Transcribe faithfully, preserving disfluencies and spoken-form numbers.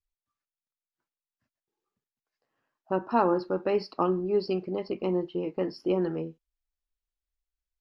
Her powers were based on using kinetic energy against the enemy.